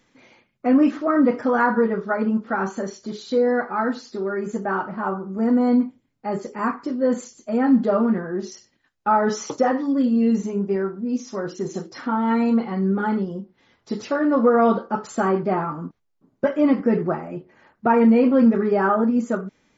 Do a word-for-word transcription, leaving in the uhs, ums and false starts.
And we formed a collaborative writing process to share our stories about how women as activists and donors are steadily using their resources of time and money to turn the world upside down, but in a good way, by enabling the realities of